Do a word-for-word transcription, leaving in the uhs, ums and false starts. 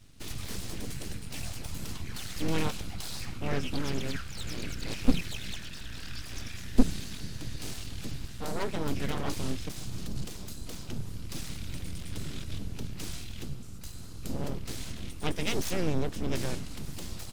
You went up. There's one hundred. Well, rocket launcher got less than six. Like, the game certainly looks really good.